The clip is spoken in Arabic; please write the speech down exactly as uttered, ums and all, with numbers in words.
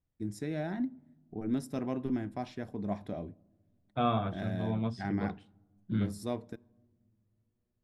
جنسية يعني. والمستر برضو ما ينفعش ياخد راحته قوي. اه عشان هو آه مصري يعني مع- برضه. امم. بالظبط.